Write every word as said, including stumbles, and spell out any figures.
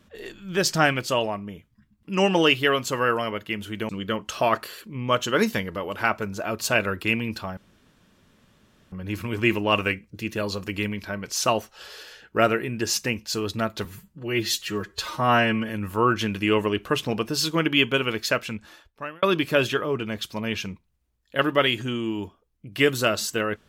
this time it's all on me. Normally here on So Very Wrong About Games, we don't we don't talk much of anything about what happens outside our gaming time. I mean, even we leave a lot of the details of the gaming time itself rather indistinct so as not to waste your time and verge into the overly personal. But this is going to be a bit of an exception, primarily because you're owed an explanation. Everybody who gives us their